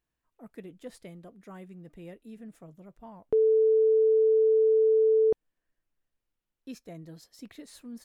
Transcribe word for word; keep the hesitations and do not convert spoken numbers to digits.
Or could it just end up driving the pair even further apart? EastEnders, Secrets from